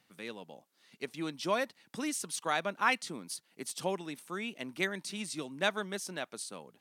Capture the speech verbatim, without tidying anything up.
available. If you enjoy it, please subscribe on iTunes. It's totally free and guarantees you'll never miss an episode.